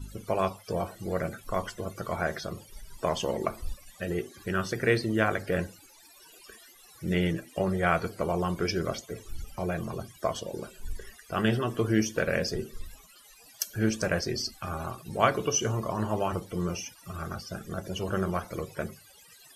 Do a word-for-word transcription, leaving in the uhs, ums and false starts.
palattua vuoden kaksituhattakahdeksan tasolle. Eli finanssikriisin jälkeen niin on jääty tavallaan pysyvästi alemmalle tasolle. Tämä on niin sanottu hystereesi, hysteresis ää, vaikutus, johon on havahduttu myös ää, näissä, näiden suhdannevaihteluiden